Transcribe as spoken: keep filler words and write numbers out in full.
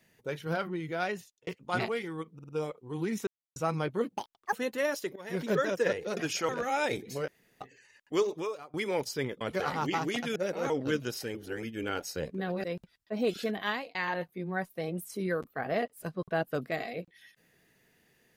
Thanks for having me, you guys. Hey, by the way, the release is on my birthday. Fantastic. Well, happy birthday. The show. All right. We'll, we'll, we won't sing it on time. We, we do that uh, with the singer. We do not sing. No way. But hey, can I add a few more things to your credits? I hope that's okay.